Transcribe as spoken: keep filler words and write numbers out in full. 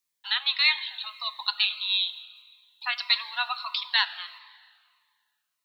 นั่นนี่ก็ยังเห็นทำตัวปกติดีใครจะไปรู้ล่ะว่าเขาคิดแบบนั้น